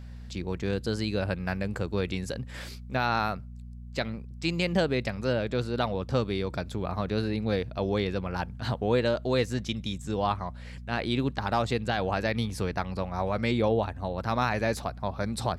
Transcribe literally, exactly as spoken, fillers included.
我觉得这是一个很难能可贵的精神。那讲今天特别讲这个，就是让我特别有感触，然后就是因为呃我也这么烂，我为了我也是井底之蛙哈，那一路打到现在，我还在溺水当中啊，我还没游完哈，我他妈还在喘哦，很喘